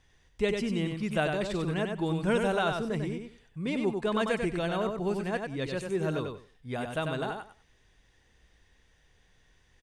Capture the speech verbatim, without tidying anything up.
त्याची नेमकी जागा शोधण्यात गोंधळ झाला असूनही मी मुक्कामाच्या ठिकाणावर पोहोचण्यात यशस्वी झालो याचा मला